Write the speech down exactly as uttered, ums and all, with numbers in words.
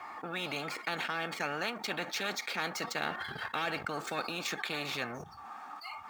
readings and hymns are linked to the church cantata article for each occasion.